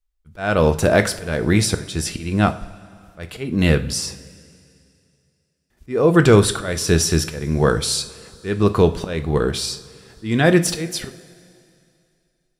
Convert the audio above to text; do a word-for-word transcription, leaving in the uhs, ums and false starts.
The battle to expedite research is heating up, by Kate Knibbs. The overdose crisis is getting worse, biblical plague worse. The United States